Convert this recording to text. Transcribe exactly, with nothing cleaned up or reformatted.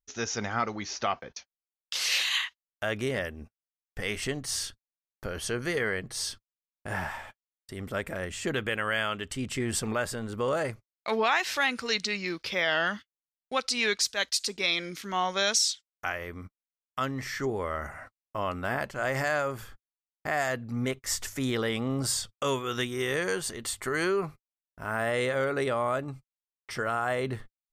this and how do we stop it? Again, patience, perseverance. Seems like I should have been around to teach you some lessons, boy. Why, frankly, do you care? What do you expect to gain from all this? I'm unsure on that. I have had mixed feelings over the years, it's true. I, early on, tried